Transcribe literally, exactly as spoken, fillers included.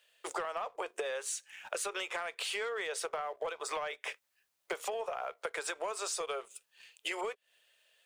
I've grown up with this, are suddenly kind of curious about what it was like before that, because it was a sort of, you would